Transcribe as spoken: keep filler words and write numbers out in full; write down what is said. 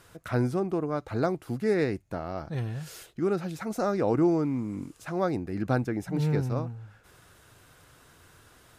간선도로가 달랑 두 개 있다. 네. 이거는 사실 상상하기 어려운 상황인데 일반적인 상식에서. 음.